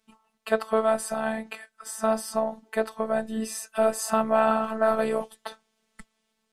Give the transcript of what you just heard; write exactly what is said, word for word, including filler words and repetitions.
quatre-vingt-cinq, cinq cent quatre-vingt-dix à Saint-Mars-la-Réorthe